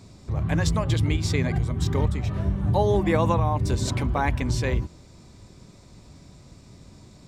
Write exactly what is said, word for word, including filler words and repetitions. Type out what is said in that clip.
And it's not just me saying it because I'm Scottish. All the other artists come back and say,